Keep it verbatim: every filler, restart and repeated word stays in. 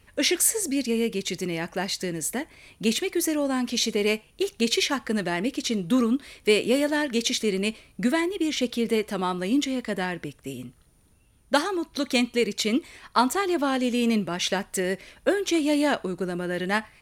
Işıksız bir yaya geçidine yaklaştığınızda geçmek üzere olan kişilere ilk geçiş hakkını vermek için durun ve yayalar geçişlerini güvenli bir şekilde tamamlayıncaya kadar bekleyin. Daha mutlu kentler için Antalya Valiliği'nin başlattığı Önce Yaya uygulamalarına